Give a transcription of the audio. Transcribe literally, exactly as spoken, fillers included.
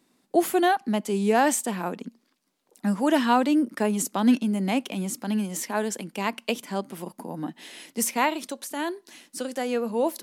Oefenen met de juiste houding. Een goede houding kan je spanning in de nek en je spanning in je schouders en kaak echt helpen voorkomen. Dus ga rechtop staan. Zorg dat je hoofd